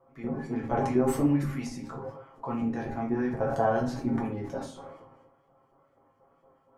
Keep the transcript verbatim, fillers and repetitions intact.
El partido fue muy físico, con intercambio de patadas y puñetazos.